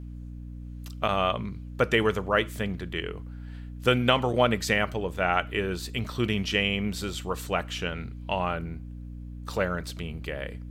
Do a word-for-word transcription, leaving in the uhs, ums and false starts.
um, but they were the right thing to do. The number one example of that is including James's reflection on Clarence being gay.